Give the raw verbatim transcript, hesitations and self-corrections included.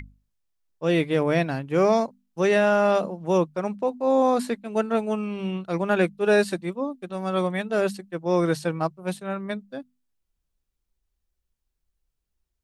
Oye, qué buena. Yo voy a, voy a buscar un poco si es que encuentro algún, alguna lectura de ese tipo que tú me recomiendas, a ver si es que puedo crecer más profesionalmente.